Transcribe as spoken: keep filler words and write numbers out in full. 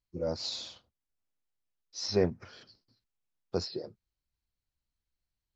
Abraço. Sempre. Para sempre.